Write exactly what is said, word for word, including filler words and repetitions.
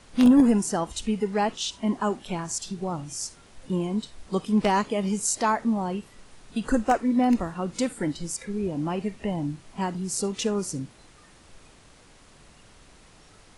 He knew himself to be the wretch and outcast he was, and, looking back at his start in life, he could but remember how different his career might have been had he so chosen.